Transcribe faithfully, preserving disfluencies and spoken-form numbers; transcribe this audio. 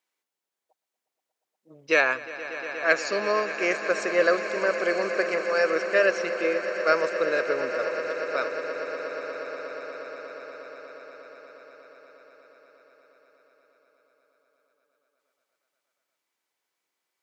Ya, asumo que esta sería la última pregunta que me voy a arriesgar, así que vamos con la pregunta dos, vamos.